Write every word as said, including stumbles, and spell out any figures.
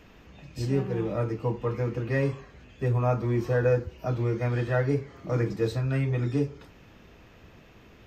ਇਹਦੀ ਕਰੀਬ ਆ ਦੇਖੋ ਉੱਪਰ ਤੇ ਉਤਰ ਗਿਆ ਤੇ ਹੁਣ ਆ ਦੂਜੀ ਸਾਈਡ ਆ ਦੂਏ ਕੈਮਰੇ 'ਚ ਆ ਗਏ। और देख जशन नहीं मिल गए